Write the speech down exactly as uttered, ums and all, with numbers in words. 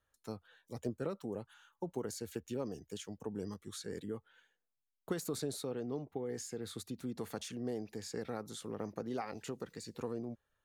la temperatura oppure se effettivamente c'è un problema più serio. Questo sensore non può essere sostituito facilmente se il razzo è sulla rampa di lancio perché si trova in un